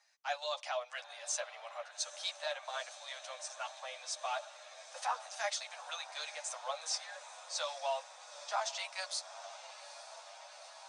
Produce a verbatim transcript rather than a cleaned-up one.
I love Calvin Ridley at seventy-one hundred, so keep that in mind if Julio Jones is not playing the spot. The Falcons have actually been really good against the run this year, so while Josh Jacobs